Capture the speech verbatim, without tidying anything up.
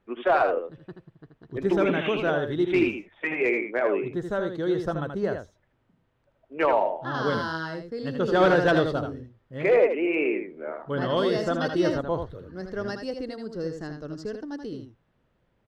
cruzados. ¿Usted sabe una cosa, Filippi? Sí, sí, Gaudí. ¿Usted sabe que hoy es San Matías? No. Ah, bueno. Ay, entonces ahora ya lo sabe. ¿eh? ¡Qué lindo! Bueno, Matías, hoy es San Matías, Matías Apóstol. Nuestro Matías tiene mucho de santo, ¿no es cierto, Matías?